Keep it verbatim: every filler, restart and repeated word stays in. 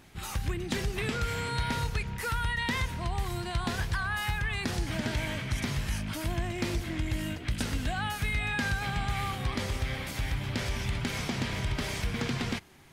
When you knew we couldn't hold on, I realized I lived to love you.